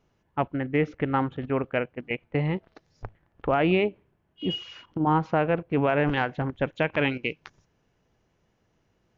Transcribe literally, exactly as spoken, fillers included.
अपने देश के नाम से जोड़ करके देखते हैं। तो आइए इस महासागर के बारे में आज हम चर्चा करेंगे।